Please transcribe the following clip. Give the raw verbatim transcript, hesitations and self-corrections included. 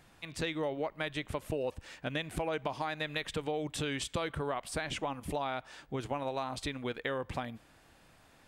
Integral, What Magic for fourth, and then followed behind them next of all to Stoker Up. Sash One Flyer was one of the last in with Aeroplane.